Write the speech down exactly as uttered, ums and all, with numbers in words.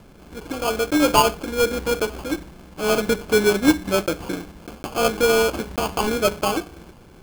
इसमें डाल देते हैं। दांत के लिए भी बहुत अच्छी और दूध के लिए भी बहुत अच्छी, और जो इसका पानी बचता है